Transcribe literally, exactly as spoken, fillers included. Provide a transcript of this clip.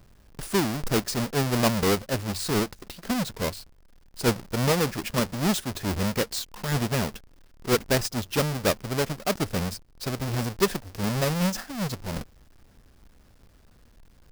The fool takes in all the lumber of every sort that he comes across, so that the knowledge which might be useful to him gets crowded out, or at best is jumbled up with a lot of other things, so that he has a difficulty in laying his hands upon it.